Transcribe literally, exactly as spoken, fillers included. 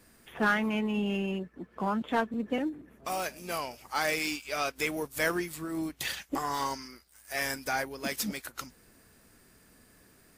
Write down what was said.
sign any contract with them? Uh, no. I uh, they were very rude, um, and I would like to make a complaint.